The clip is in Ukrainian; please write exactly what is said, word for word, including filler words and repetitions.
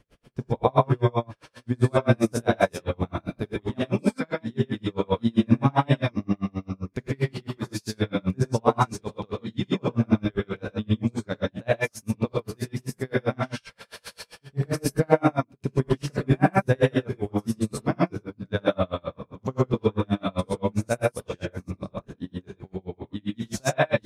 типу, аудіо, візуальна інсталяція, типу, є музика, є відео, і немає таких якихось дисбалансів, тобто і відео не виглядає, і музика, і текст, ну, тобто, це якась така, якась така, типу, якийсь кабінет, де є, типу, всі інструменти для виготовлення мистецтва, і, типу, і все,